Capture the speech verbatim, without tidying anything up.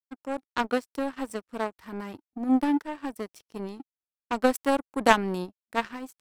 पट अगस्त हाजोफोराव थानाय मुंदांखा हाजो थिखिनि अगस्त्यरकुडामनि गाहाय